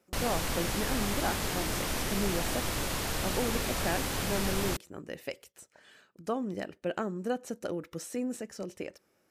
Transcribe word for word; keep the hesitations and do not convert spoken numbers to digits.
dator med andra koncept på nya sätt. Av olika skäl men med liknande effekt. De hjälper andra att sätta ord på sin sexualitet